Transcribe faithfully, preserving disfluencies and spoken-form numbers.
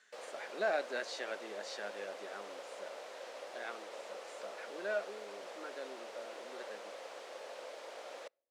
صح. لا هاد هادشي غادي هادشي غادي غادي يعاون بزاف، غيعاون بزاف الصراحة، ولا وكما قال المغربي.